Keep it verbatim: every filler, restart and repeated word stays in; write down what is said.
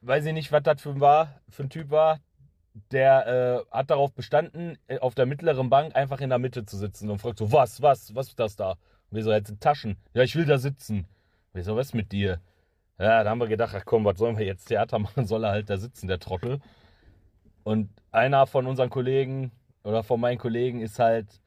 weiß ich nicht, was das für, war, für ein Typ war, der äh, hat darauf bestanden, auf der mittleren Bank einfach in der Mitte zu sitzen und fragt so, was, was, was ist das da? Und wir so, jetzt sind Taschen. Ja, ich will da sitzen. Und wir so, was ist mit dir? Ja, da haben wir gedacht, ach komm, was sollen wir jetzt Theater machen, soll er halt da sitzen, der Trottel. Und einer von unseren Kollegen oder von meinen Kollegen ist halt